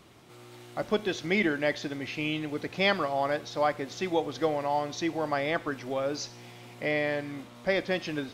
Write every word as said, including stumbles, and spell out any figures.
I put this meter next to the machine with the camera on it so I could see what was going on, see where my amperage was, and pay attention to